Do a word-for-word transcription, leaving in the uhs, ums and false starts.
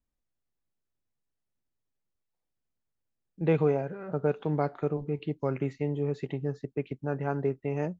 देखो यार, अगर तुम बात करोगे कि पॉलिटिशियन जो है सिटीजनशिप पे कितना ध्यान देते हैं,